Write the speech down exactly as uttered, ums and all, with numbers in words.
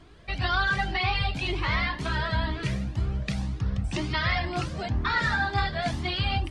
We're gonna make it happen. Tonight we'll put